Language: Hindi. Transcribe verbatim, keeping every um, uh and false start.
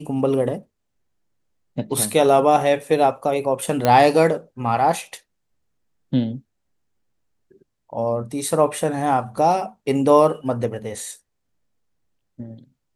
कुंभलगढ़ है। अच्छा। उसके अलावा है फिर आपका एक ऑप्शन रायगढ़, महाराष्ट्र। हम्म। और तीसरा ऑप्शन है आपका इंदौर, मध्य प्रदेश। हम्म।